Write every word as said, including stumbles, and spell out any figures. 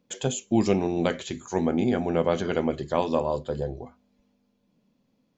Aquestes usen un lèxic romaní amb una base gramatical de l'alta llengua.